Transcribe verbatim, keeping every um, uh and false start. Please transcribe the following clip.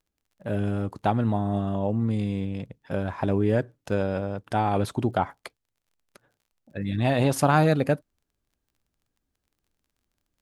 آه كنت عامل مع امي آه حلويات آه بتاع بسكوت وكحك. يعني هي هي الصراحه هي اللي كانت.